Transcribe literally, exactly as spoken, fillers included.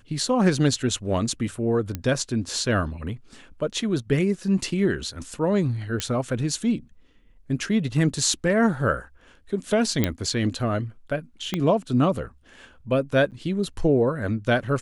He saw his mistress once before the destined ceremony, but she was bathed in tears and throwing herself at his feet, entreated him to spare her, confessing at the same time that she loved another, but that he was poor and that her